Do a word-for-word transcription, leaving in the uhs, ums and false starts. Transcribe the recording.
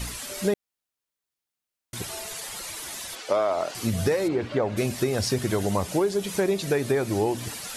A ideia que alguém tem acerca de alguma coisa é diferente da ideia do outro.